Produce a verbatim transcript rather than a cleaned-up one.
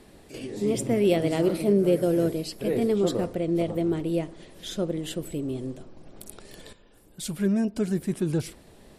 En este día de la Virgen de Dolores, ¿qué tenemos que aprender de María sobre el sufrimiento? El sufrimiento es difícil de